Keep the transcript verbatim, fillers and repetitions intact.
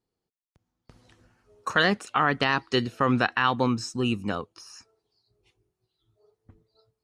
Credits are adapted from the album's sleeve notes.